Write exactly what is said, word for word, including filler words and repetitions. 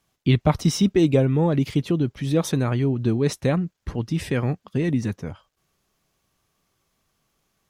Il participe également à l'écriture de plusieurs scénarios de western pour différents réalisateurs.